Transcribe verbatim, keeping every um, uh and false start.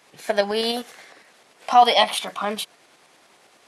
for the Wii, called the Extra Punch.